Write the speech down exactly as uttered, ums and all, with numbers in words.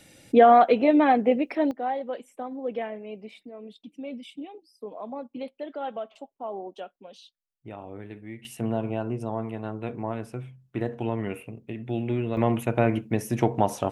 Ya Egemen, Devikan galiba İstanbul'a gelmeyi düşünüyormuş. Gitmeyi düşünüyor musun? Ama biletleri galiba çok pahalı olacakmış. Ya öyle büyük isimler geldiği zaman genelde maalesef bilet bulamıyorsun. E, bulduğun zaman bu sefer gitmesi çok masraf.